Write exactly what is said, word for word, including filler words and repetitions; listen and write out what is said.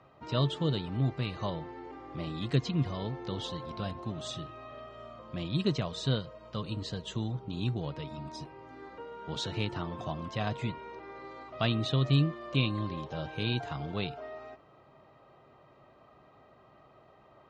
交错的荧幕背后，每一个镜头都是一段故事，每一个角色都映射出你我的影子。我是黑糖黄家俊，欢迎收听电影里的黑糖味。